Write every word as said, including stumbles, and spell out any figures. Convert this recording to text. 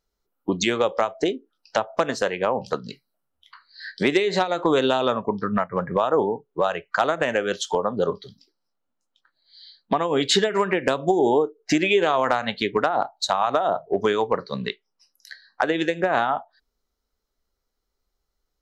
ఉద్యోగ ప్రాప్తి తప్పనిసరిగా ఉంటుంది. విదేశాలకు వెళ్ళాలనుకుంటున్నటువంటి వారు వారి కళ నెరవేర్చుకోవడం జరుగుతుంది. మనం ఇచ్చినటువంటి డబ్బు తిరిగి రావడానికి కూడా చాలా ఉపయోగపడుతుంది. అదేవిధంగా